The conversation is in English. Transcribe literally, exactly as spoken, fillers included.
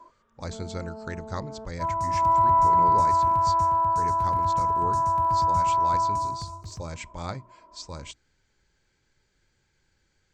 Licensed under Creative Commons by Attribution three point oh license. creative commons dot org slash licenses slash by slash